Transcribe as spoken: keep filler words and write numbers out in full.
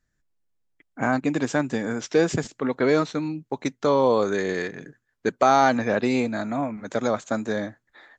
Ah, qué interesante. Ustedes, es- por lo que veo, son un poquito de, de panes, de harina, ¿no? Meterle bastante.